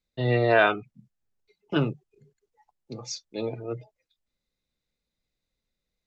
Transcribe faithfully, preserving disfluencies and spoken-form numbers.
É... hum, Nossa, minha garganta.